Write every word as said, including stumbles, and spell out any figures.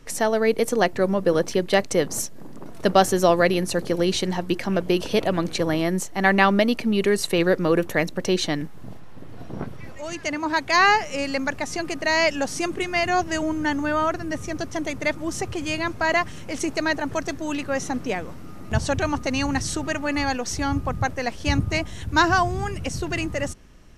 accelerate its electromobility objectives. The buses already in circulation have become a big hit among Chileans and are now many commuters' favorite mode of transportation. Hoy tenemos acá eh, la embarcación que trae los cien primeros de una nueva orden de ciento ochenta y tres buses que llegan para el sistema de transporte público de Santiago. Nosotros hemos tenido una súper buena evaluación por parte de la gente, más aún es súper interesante.